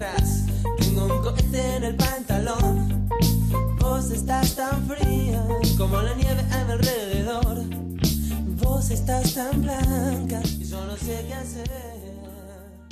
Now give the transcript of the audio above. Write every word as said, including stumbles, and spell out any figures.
Tengo un cohete en el pantalón. Vos estás tan fría como la nieve a mi alrededor. Vos estás tan blanca y yo no sé qué hacer.